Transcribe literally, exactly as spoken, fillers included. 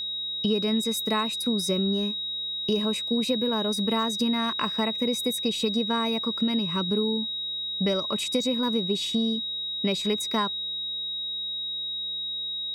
Jeden ze strážců země, jehož kůže byla rozbrázděná a charakteristicky šedivá jako kmeny habrů, byl o čtyři hlavy vyšší než lidská